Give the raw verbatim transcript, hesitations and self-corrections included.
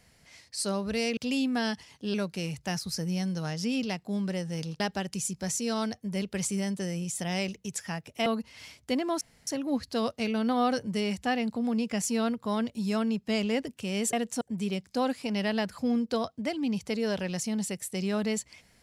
sobre el clima, lo que está sucediendo allí, la cumbre de la participación del presidente de Israel, Yitzhak Herzog. Tenemos el gusto, el honor de estar en comunicación con Yoni Peled, que es director general adjunto del Ministerio de Relaciones Exteriores